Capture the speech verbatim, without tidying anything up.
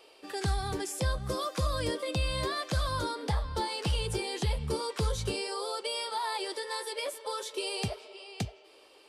Но мы все кукуют не о том. Да поймите же, кукушки убивают нас без пушки.